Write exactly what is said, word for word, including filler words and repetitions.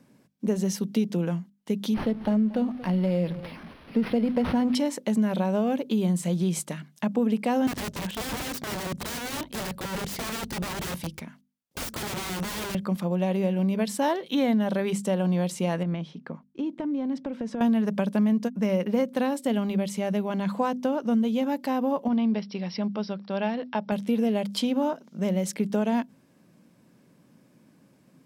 Desde su título, Te quise tanto al leerte. Luis Felipe Sánchez es narrador y ensayista. Ha publicado entre otras obras Melancolía y La conversión autobiográfica. Es colaborador en el Confabulario del Universal y en la revista de la Universidad de México. Y también es profesor en el Departamento de Letras de la Universidad de Guanajuato, donde lleva a cabo una investigación postdoctoral a partir del archivo de la escritora